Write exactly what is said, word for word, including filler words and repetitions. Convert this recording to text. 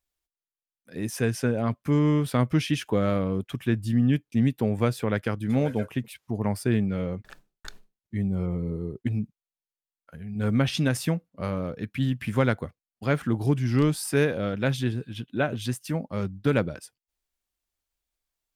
Et c'est c'est un peu c'est un peu chiche, quoi, heu, toutes les dix minutes, limite, on va sur la carte du monde, on clique pour lancer une, heu, une, heu, une une machination, heu et puis puis voilà, quoi. Bref, le gros du jeu, c'est, heu, la gé g la gestion, heu, de la base.